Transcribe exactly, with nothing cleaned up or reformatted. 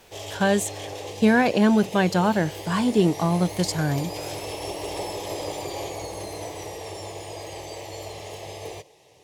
Because here I am with my daughter fighting all of the time.